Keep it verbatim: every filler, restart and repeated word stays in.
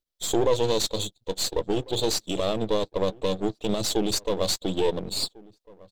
Suures osassa kasutettava võitluses Iraani toetavate Huti mässuliste vastu Jeemenis.